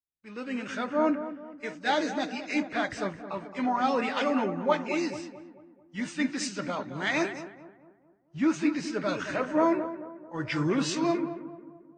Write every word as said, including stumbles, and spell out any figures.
Be living in Hebron? If that is not the apex of, of immorality, I don't know what is. You think this is about land? You think this is about Hebron or Jerusalem?